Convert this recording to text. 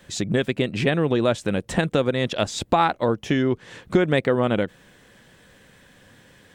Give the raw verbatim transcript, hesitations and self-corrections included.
Significant, generally less than a tenth of an inch. A spot or two could make a run at a